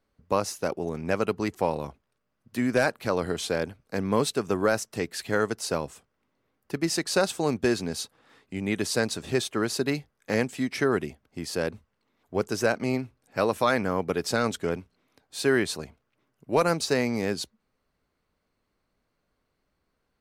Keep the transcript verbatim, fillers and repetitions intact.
bust that will inevitably follow. Do that, Kelleher said, and most of the rest takes care of itself. To be successful in business, you need a sense of historicity and futurity, he said. What does that mean? Hell if I know, but it sounds good. Seriously, what I'm saying is